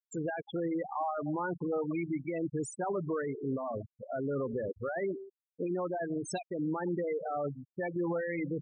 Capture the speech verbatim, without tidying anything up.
This is actually our month where we begin to celebrate love a little bit, right? We know that on the second Monday of February, this